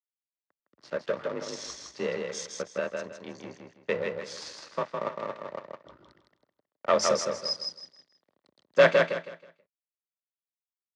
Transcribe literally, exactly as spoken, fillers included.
So twenty-six, but that's an easy fix. Oh, so, so, so. Okay, okay, okay.